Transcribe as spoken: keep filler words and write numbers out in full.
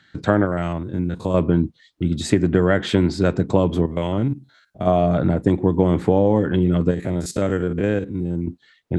turnaround in the club, and you could just see the directions that the clubs were going. Uh, and I think we're going forward, and, you know, they kind of stuttered a bit, and then, you